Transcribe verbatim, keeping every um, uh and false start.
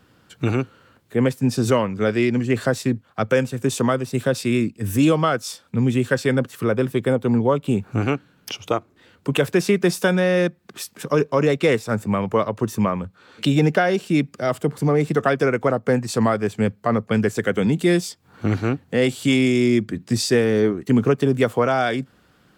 Mm-hmm. Και μέσα στην σεζόν. Δηλαδή, νομίζω έχει χάσει απέναντι σε αυτές τις ομάδες, έχει χάσει δύο μάτς. Νομίζω έχει χάσει ένα από τη Φιλαδέλφια και ένα από το Milwaukee. Mm-hmm. Σωστά. Που και αυτές οι ήττες ήταν οριακές, αν θυμάμαι, από ό,τι θυμάμαι. Και γενικά έχει, αυτό που θυμάμαι, έχει το καλύτερο ρεκόρ απέναντι στις ομάδες με πάνω από πενήντα τοις εκατό νίκες. Mm-hmm. Έχει τις, ε, τη μικρότερη διαφορά